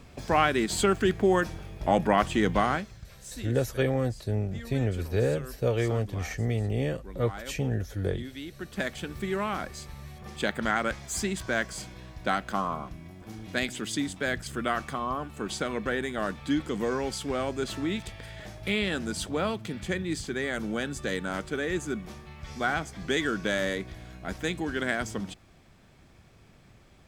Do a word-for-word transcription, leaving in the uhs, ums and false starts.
Friday Surf Report, all brought to you by لا تغيوانت تين بذار تغيوانت الشميني أو كتشين الفلاي. U V protection for your eyes. Check them out at C specs dot com. Thanks for C specs dot com for celebrating our Duke of Earl swell this week. And the swell continues today on Wednesday. Now, today is the last bigger day. I think we're going to have some